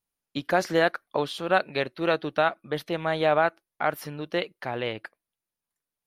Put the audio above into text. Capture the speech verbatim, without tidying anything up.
Ikasleak auzora gerturatuta beste maila bat hartzen dute kaleek.